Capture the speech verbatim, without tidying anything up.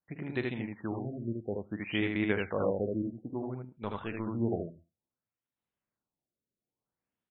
In der Definition wird das Budget weder Steuervergünstigungen noch Regulierung.